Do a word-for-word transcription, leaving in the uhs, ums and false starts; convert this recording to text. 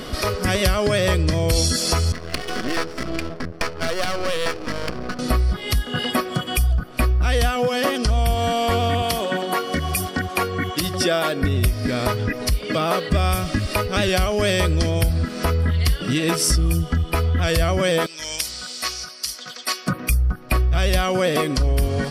ayawengo ayawengo ayawengo ijanika baba ayawengo Yesu ayawengo ayawengo